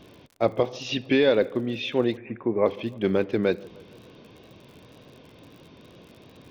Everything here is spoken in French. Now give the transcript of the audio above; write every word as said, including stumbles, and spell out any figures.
A participé à la commission lexicographique de mathématiques.